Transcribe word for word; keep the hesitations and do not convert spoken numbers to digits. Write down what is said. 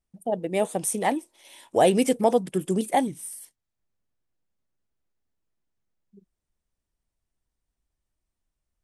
مثلا ب مية وخمسين الف، وقيمتي اتمضت ب تلتمية الف.